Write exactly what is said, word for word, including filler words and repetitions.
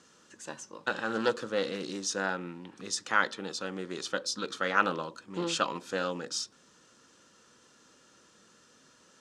successful. And the look of it is um, is a character in its own movie. It's, it looks very analogue. I mean, mm. it's shot on film. It's